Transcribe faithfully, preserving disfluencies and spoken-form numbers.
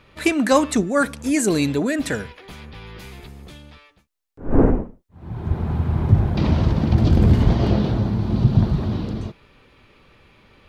him go to work easily in the winter.